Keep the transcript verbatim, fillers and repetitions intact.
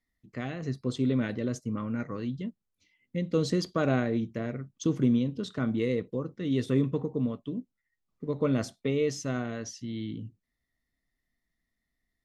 es posible me haya lastimado una rodilla. Entonces, para evitar sufrimientos, cambié de deporte y estoy un poco como tú, un poco con las pesas y